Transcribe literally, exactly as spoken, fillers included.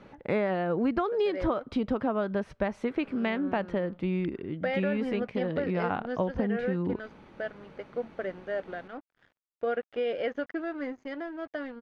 Uh, we don't need to, to talk about the specific man, mm. but uh, do you, do you think tiempo, uh, you are open to... que nos permite comprenderla, ¿no? Porque eso que me mencionas, ¿no? También